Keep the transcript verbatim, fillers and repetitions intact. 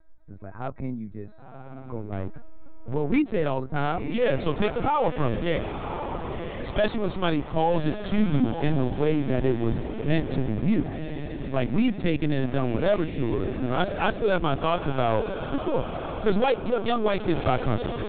It's like, how can you just go like, well, we say it all the time. Yeah, so take the power from it. Yeah. Especially when somebody calls it to you in the way that it was meant to be used. Like, we've taken it and done whatever to it. You know, I, I still have my thoughts about, because white, young white kids buy country.